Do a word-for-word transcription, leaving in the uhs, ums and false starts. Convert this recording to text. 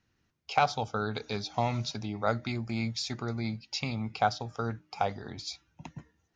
Castleford is home to the Rugby League Super League team Castleford Tigers.